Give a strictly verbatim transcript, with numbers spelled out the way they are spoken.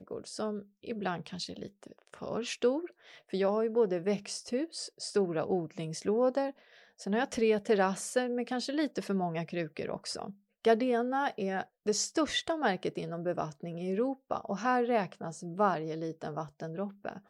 som ibland kanske är lite för stor. För jag har ju både växthus, stora odlingslådor. Sen har jag tre terrasser med kanske lite för många krukor också. Gardena är det största märket inom bevattning i Europa och här räknas varje liten vattendroppe.